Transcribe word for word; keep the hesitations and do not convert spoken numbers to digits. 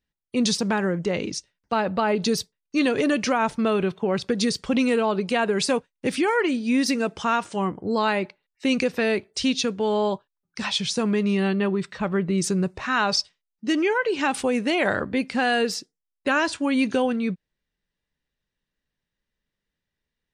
in just a matter of days by, by just, you know, in a draft mode, of course, but just putting it all together. So if you're already using a platform like Thinkific, Teachable, gosh, there's so many, and I know we've covered these in the past, then you're already halfway there, because that's where you go and you